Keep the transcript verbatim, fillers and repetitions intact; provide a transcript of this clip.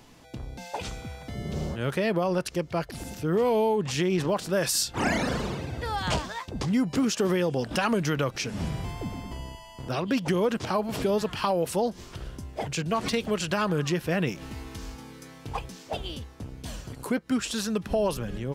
Okay, well, let's get back through. Oh, jeez, what's this? New booster available. Damage reduction. That'll be good. Powerpuff Girls are powerful. And should not take much damage, if any. Equip boosters in the pause menu.